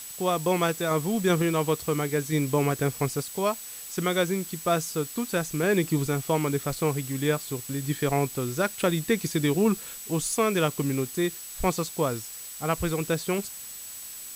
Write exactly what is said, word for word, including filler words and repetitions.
Quoi, bon matin à vous, bienvenue dans votre magazine Bon Matin Francescois. Ce magazine qui passe toute la semaine et qui vous informe de façon régulière sur les différentes actualités qui se déroulent au sein de la communauté francescoise. À la présentation,